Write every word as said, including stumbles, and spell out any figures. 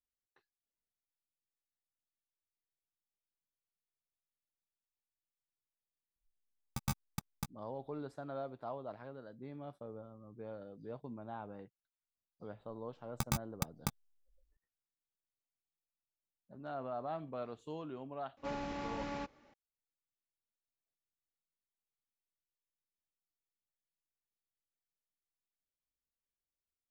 ما هو كل سنة بقى بيتعود على الحاجات القديمة فبياخد مناعة بقى، ما بيحصلهوش حاجة السنة اللي بعدها. انا بقى بعمل بيروسول يقوم رايح طالع في الجراحة.